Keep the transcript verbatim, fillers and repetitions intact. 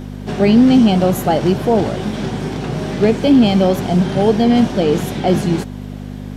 Bring the handles slightly forward. Grip the handles and hold them in place as you